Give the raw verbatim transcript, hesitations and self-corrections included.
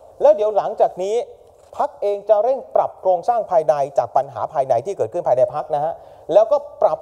แล้วเดี๋ยวหลังจากนี้พรรคเองจะเร่งปรับโครงสร้างภายในจากปัญหาภายในที่เกิดขึ้นภายในพรรคนะฮะแล้วก็ปรับ